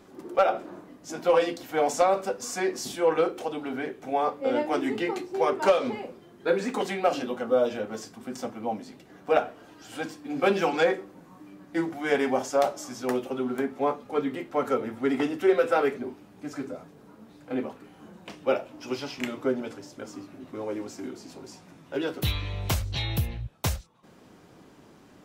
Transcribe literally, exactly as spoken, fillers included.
Voilà, cet oreiller qui fait enceinte, c'est sur le w w w point coin du geek point com. La musique continue de marcher, donc elle va, elle va s'étouffer simplement en musique. Voilà, je vous souhaite une bonne journée, et vous pouvez aller voir ça, c'est sur le w w w point coin du geek point com, et vous pouvez les gagner tous les matins avec nous. Qu'est-ce que t'as? Elle est morte. Voilà, je recherche une co-animatrice, merci. Vous pouvez envoyer vos C V aussi sur le site. A bientôt.